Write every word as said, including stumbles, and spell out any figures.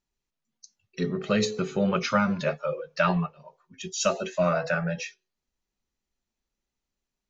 It replaced the former tram depot at Dalmarnock which had suffered fire damage.